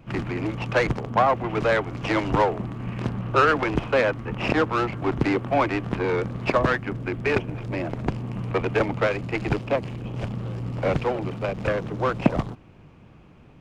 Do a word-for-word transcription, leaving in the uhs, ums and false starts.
in each table. While we were there with Jim Rowe, Irwin said that Shivers would be appointed to charge of the businessmen for the Democratic ticket of Texas. Uh, told us that there at the workshop.